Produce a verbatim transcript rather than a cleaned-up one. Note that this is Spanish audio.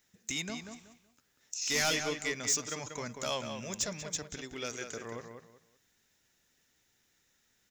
Tino, que es algo que nosotros hemos comentado en muchas, muchas películas de terror.